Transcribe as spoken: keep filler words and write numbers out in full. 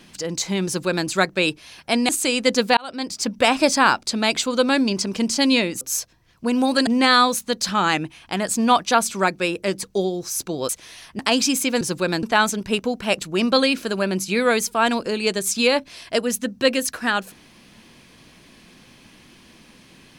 in terms of women's rugby, and now see the development to back it up to make sure the momentum continues. When more than now's the time, and it's not just rugby, it's all sports. eighty-seven of women, one thousand people packed Wembley for the Women's Euros final earlier this year. It was the biggest crowd